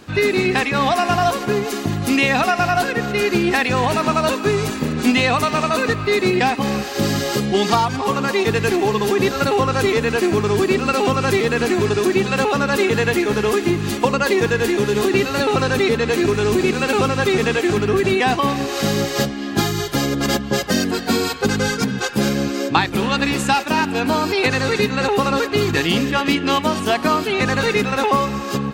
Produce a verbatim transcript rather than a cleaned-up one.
My brother is a brave man, the Indian with no mossa